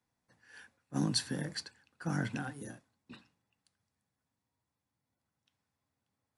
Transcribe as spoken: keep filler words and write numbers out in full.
The phone's fixed. The car's not yet.